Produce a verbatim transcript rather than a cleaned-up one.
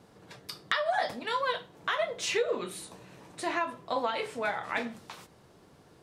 I would. You know what? I didn't choose to have a life where I